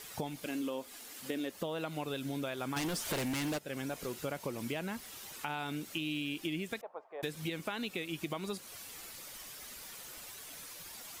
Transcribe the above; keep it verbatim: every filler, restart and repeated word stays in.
cómprenlo, denle todo el amor del mundo a El Amaino, es tremenda, tremenda productora colombiana. Um, y, y dijiste que, pues, que eres bien fan y que, y que vamos a